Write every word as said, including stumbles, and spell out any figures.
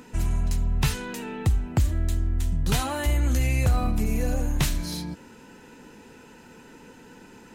Blindly obvious.